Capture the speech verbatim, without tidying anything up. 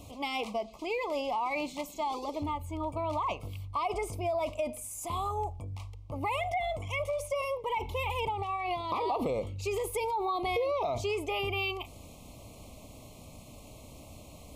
night, but clearly Ari's just uh, living that single girl life. I just feel like it's so random, interesting, but I can't hate on Ariana. I love it. She's a single woman. Yeah. She's dating.